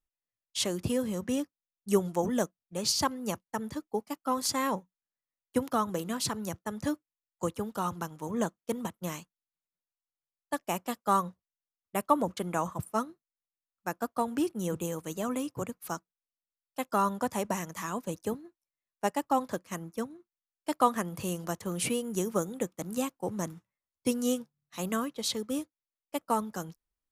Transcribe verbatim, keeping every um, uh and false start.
Sự thiếu hiểu biết dùng vũ lực để xâm nhập tâm thức của các con sao? Chúng con bị nó xâm nhập tâm thức của chúng con bằng vũ lực, kính bạch Ngài. Tất cả các con đã có một trình độ học vấn và các con biết nhiều điều về giáo lý của Đức Phật. Các con có thể bàn thảo về chúng và các con thực hành chúng. Các con hành thiền và thường xuyên giữ vững được tỉnh giác của mình. Tuy nhiên, hãy nói cho sư biết, các con cần